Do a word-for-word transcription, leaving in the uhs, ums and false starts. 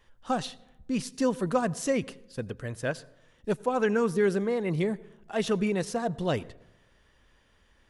"Hush! Be still, for God's sake," said the princess. "If father knows there is a man in here, I shall be in a sad plight."